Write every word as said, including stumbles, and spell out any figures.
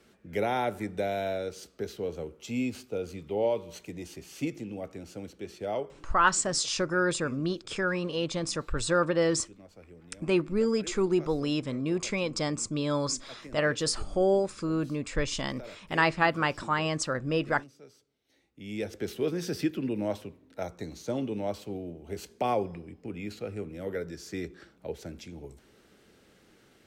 grávidas, pessoas autistas, idosos que necessitem de uma atenção especial. Processed sugars or meat-curing agents or preservatives, they really truly believe in nutrient-dense meals that are just whole food nutrition. And I've had my clients or have made E as pessoas necessitam do nosso atenção, do nosso respaldo, e por isso a reunião agradecer ao Santinho Rovini.